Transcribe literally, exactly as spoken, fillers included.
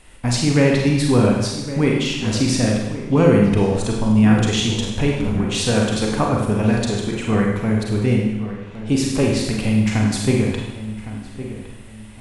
As he read these words, which, as he said, were endorsed upon the outer sheet of paper which served as a cover for the letters which were enclosed within, his face became transfigured.